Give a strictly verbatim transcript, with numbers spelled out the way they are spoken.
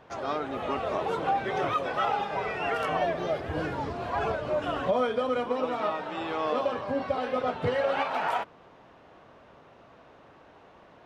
Ovo je dobra borba, dobar putanj, dobar Pero.